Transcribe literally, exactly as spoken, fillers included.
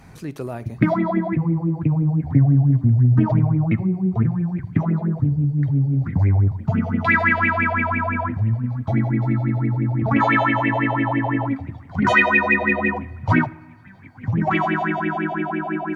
Vergeet te liken.